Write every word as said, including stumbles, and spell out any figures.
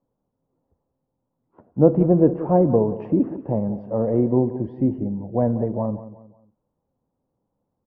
Not even the tribal chieftains are able to see him when they want.